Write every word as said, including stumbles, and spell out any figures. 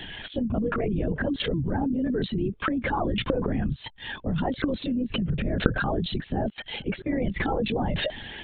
Citizen Public Radio comes from Brown University pre-college programs, where high school students can prepare for college success, experience college life,